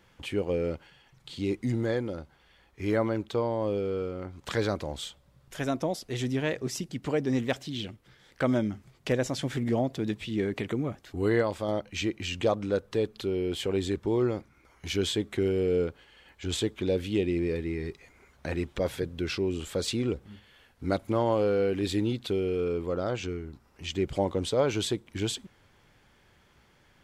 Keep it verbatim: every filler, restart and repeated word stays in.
Euh, qui est humaine et en même temps euh, très intense. Très intense, et je dirais aussi qu'il pourrait donner le vertige, quand même. Quelle ascension fulgurante depuis euh, quelques mois. Tout. Oui, enfin, j'ai, je garde la tête euh, sur les épaules. Je sais que je sais que la vie, elle est, elle est, elle est pas faite de choses faciles. Mmh. Maintenant, euh, les zéniths, euh, voilà, je, je les prends comme ça. Je sais, je sais.